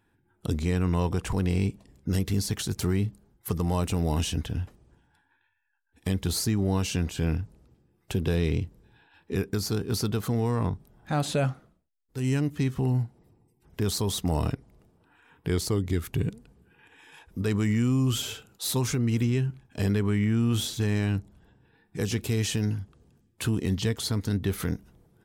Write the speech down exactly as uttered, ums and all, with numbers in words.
again on August twenty-eighth, nineteen sixty-three, for the March on Washington. And to see Washington today, it's a, it's a different world. How so? The young people, they're so smart. They're so gifted. They will use social media and they will use their education to inject something different